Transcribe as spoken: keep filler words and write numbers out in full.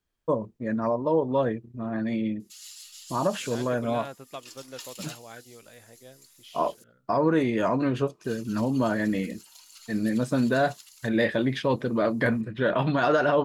اه يعني على الله والله ما يعني ما اعرفش العيال دي والله انا. كلها تطلع بالبدلة تقعد على القهوة عادي ولا أي حاجة، ع- مفيش. عمري عمري ما شفت ان هم يعني ان مثلا ده اللي هيخليك شاطر بقى بجد هم يقعدوا على القهوة